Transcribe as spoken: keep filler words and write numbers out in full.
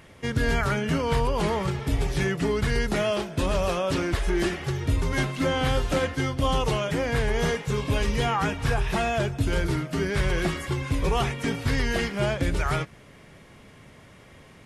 عيون جيبوا لي نظارتي مثل ابد ما رأيت ضيعت حتى البيت رحت فيها انعم